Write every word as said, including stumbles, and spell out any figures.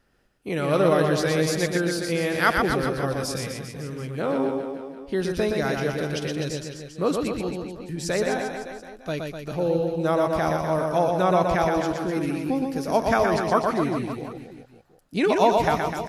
You know, otherwise you're saying Snickers and apples are, are the same. And I'm like, no. Here's the thing, guys. You have to understand this. Most people who say that, like the whole not all, cal- or all, not all calories are created equal, because all calories are created equal. You know all calories,